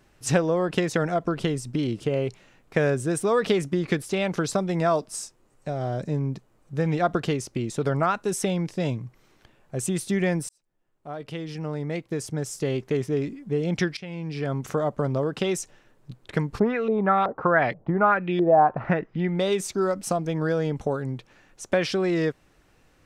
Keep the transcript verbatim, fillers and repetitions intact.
It's a lowercase or an uppercase b, okay? Because this lowercase b could stand for something else uh, in, than the uppercase b. So they're not the same thing. I see students uh, occasionally make this mistake. They, they, they interchange them for upper and lowercase. Completely not correct. Do not do that. You may screw up something really important, especially if